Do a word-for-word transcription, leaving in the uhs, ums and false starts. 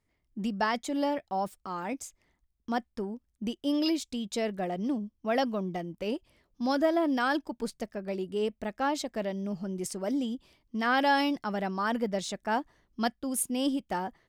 the bachelor of arts ಮತ್ತು the English ಟೀಚರ್ಗಳನ್ನು ಒಳಗೊಂಡಂತೆ ಮೊದಲ ನಾಲ್ಕು ಪುಸ್ತಕಗಳಿಗೆ ಪ್ರಕಾಶಕರನ್ನು ಹೊಂದಿಸುವಲ್ಲಿ ನಾರಾಯಣ್ ಅವರ ಮಾರ್ಗದರ್ಶಕ ಮತ್ತು ಸ್ನೇಹಿತ